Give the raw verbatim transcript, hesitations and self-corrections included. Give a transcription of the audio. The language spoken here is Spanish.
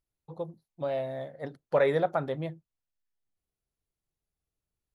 poco, eh, el- por ahí de la pandemia.